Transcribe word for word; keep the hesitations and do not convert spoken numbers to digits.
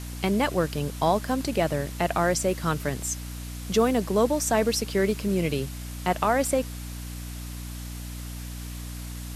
and networking all come together at R S A Conference. Join a global cybersecurity community at R S A